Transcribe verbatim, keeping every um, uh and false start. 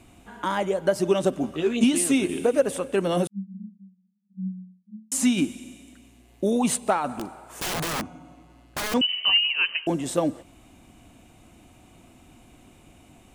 área da segurança pública. Eu entendo, e se, deve só terminando, se o Estado não tem condição